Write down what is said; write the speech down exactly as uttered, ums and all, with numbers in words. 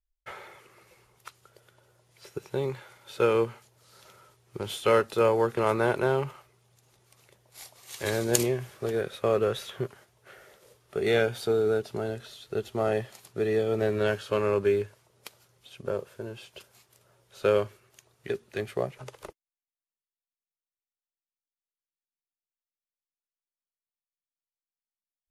That's the thing. So I'm going to start uh, working on that now. And then yeah, look at that sawdust. But yeah, so that's my next, that's my video, and then the next one will be just about finished. So, yep, thanks for watching.